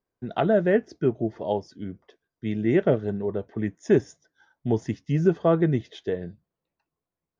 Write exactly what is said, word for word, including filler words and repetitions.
Wenn Allerweltsberuf ausübt, wie Lehrerin oder Polizist, muss sich diese Frage nicht stellen.